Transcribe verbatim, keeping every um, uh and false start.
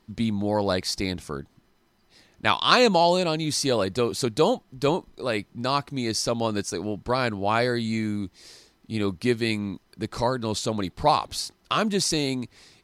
be more like Stanford. Now, I am all in on U C L A. Don't, so don't don't like knock me as someone that's like, well, Brian, why are you, you know, giving the Cardinals so many props? I'm just saying,